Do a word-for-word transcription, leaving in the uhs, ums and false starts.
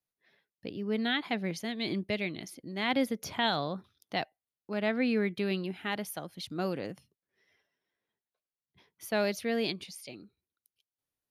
but you would not have resentment and bitterness. And that is a tell that whatever you were doing, you had a selfish motive. So it's really interesting.